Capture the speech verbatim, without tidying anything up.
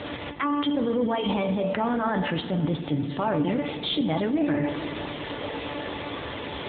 After the little white hen had gone on for some distance farther, she met a river.